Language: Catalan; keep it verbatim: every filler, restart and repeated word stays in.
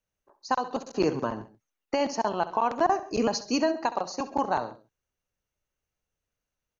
S'autoafirmen, tensen la corda i l'estiren cap al seu corral.